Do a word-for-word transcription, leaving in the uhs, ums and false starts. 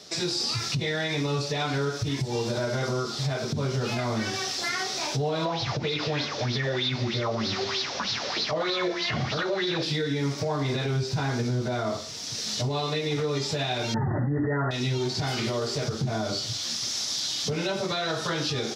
Nicest, caring, and most down-to-earth people that I've ever had the pleasure of knowing. Loyal, patient, and very easygoing. Earlier, earlier this year, you informed me that it was time to move out. And while it made me really sad, I knew it was time to go our separate paths. But enough about our friendship.